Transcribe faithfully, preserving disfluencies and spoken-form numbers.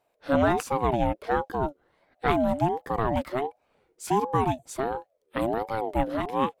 ᱦᱟᱢᱟᱞ ᱥᱟᱸᱜᱷᱟᱨ ᱨᱮᱭᱟᱜ ᱴᱷᱟᱶ ᱠᱚ ᱟᱭᱢᱟ ᱫᱤᱱ ᱠᱚᱨᱟᱣ ᱞᱮᱠᱷᱟᱱ ᱥᱤᱨᱯᱟᱹᱲᱤᱡ ᱥᱟᱶ ᱟᱭᱢᱟ ᱜᱟᱱ ᱵᱮᱵᱷᱟᱨ ᱨᱮ